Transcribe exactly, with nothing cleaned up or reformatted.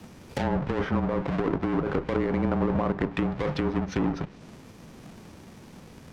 portion ഉണ്ടാക്കുമ്പോൾ ഇപ്പോൾ ഇവിടെ പറയുകയാണെങ്കിൽ നമ്മൾ മാർക്കറ്റിംഗ്, പർച്ചേസിങ്, സെയിൽസ്